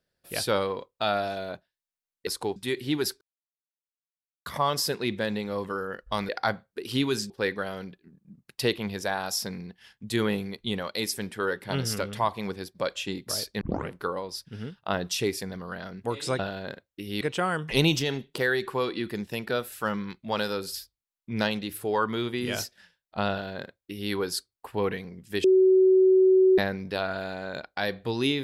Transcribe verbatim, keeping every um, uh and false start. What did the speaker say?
Yeah. So uh, it's cool. He was constantly bending over on the, I, he was playground taking his ass and doing, you know, Ace Ventura kind of mm-hmm. stuff, talking with his butt cheeks right. in front of girls, mm-hmm. uh, chasing them around. Works like uh, he, a charm. Any Jim Carrey quote you can think of from one of those ninety-four movies, yeah. uh, he was quoting Vish. And uh, I believe